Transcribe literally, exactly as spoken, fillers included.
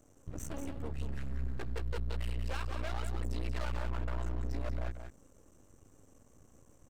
Sangue público. Já comeu umas mudinhas que ela vai mandar umas mudinhas pra cá.